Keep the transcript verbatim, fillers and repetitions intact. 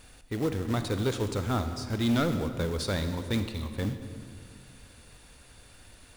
It would have mattered little to Hans had he known what they were saying or thinking of him.